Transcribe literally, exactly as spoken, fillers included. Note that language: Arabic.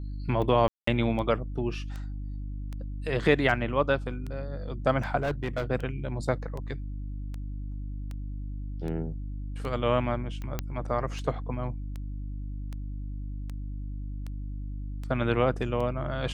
الموضوع يعني وما جربتوش غير يعني الوضع في ال- قدام الحالات بيبقى غير المذاكرة وكده. مم. فاللي هو ما مش ما, ما تعرفش تحكم أوي. فأنا دلوقتي اللي هو أنا